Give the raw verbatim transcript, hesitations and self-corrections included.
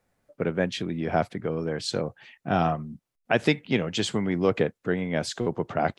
but eventually you have to go there. So um, I think, you know, just when we look at bringing a scope of practice